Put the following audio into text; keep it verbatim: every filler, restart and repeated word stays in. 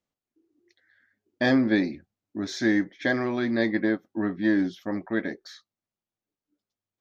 "Envy" received generally negative reviews from critics.